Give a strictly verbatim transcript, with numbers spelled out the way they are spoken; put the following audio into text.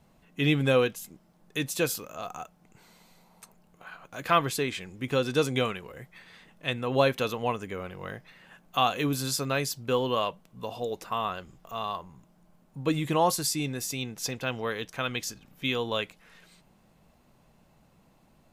And even though it's it's just a, a conversation because it doesn't go anywhere, and the wife doesn't want it to go anywhere. Uh, it was just a nice build up the whole time. Um, but you can also see in this scene at the same time where it kind of makes it feel like